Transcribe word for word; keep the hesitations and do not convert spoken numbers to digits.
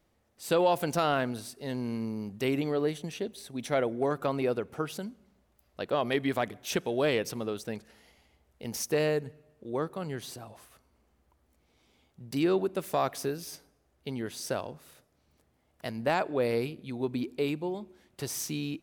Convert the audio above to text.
So oftentimes in dating relationships, we try to work on the other person. Like, oh, maybe if I could chip away at some of those things. Instead, work on yourself. Deal with the foxes in yourself, and that way you will be able to see